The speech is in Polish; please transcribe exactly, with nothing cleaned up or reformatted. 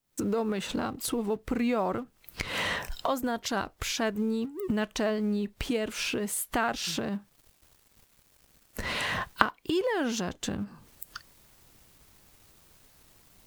domyślam, słowo prior oznacza przedni, naczelni, pierwszy, starszy. A ile rzeczy